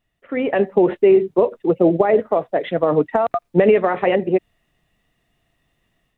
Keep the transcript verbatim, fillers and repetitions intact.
pre- and post-stays booked with a wide cross-section of our hotels. Many of our high-end vehicles